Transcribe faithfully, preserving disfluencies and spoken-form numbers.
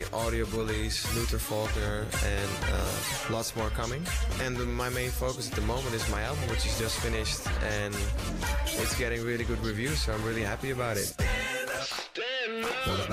Audio Bullies, Luther Faulkner, and uh, lots more coming. And the, my main focus at the moment is my album, which is just finished, and it's getting really good reviews, so I'm really happy about it. Stand up, stand up.